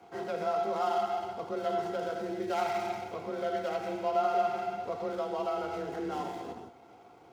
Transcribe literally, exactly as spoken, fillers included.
محدثاتها وكل محدثة بدعة وكل بدعة ضلالة وكل ضلالة في النار.